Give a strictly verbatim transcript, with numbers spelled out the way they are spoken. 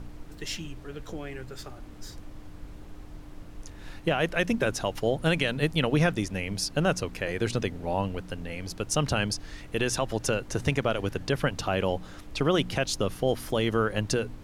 the sheep or the coin or the sons. Yeah, I, I think that's helpful. And again, it, you know, we have these names, and that's okay. There's nothing wrong with the names, but sometimes it is helpful to, to think about it with a different title to really catch the full flavor and to